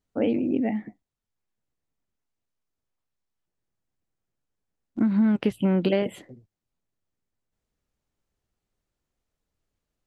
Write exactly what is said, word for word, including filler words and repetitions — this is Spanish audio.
Oye, vida. Ujú, que es inglés.